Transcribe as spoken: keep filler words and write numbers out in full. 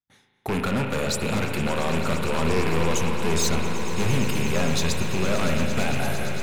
Kuinka nopeasti arkimoraali katoaa leiriolosuhteissa ja henkiin jäämisestä tulee aina päämäärä.